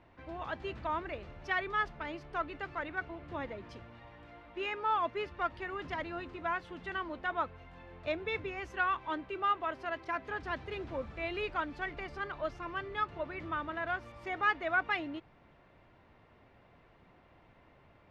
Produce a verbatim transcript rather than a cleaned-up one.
को अति कम रे चार मास पई स्थगित करने को कहुଯାଇଛି। पीएमओ ऑफिस पक्षरु जारी होइतिबा सूचना मुताबक एमबीबीएस रो अंतिम वर्षर छात्र छात्री को टेली कंसल्टेशन और सामान्य कोविड मामलार सेवा देवा पई